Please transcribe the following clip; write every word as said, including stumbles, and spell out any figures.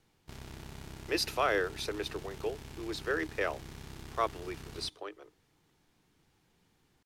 Missed fire, said Mister Winkle, who was very pale, probably from disappointment.